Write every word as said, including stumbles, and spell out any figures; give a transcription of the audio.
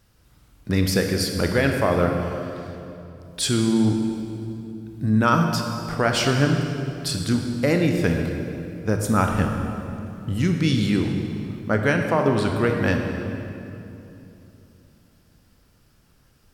namesake is my grandfather, to not pressure him to do anything that's not him. You be you. My grandfather was a great man.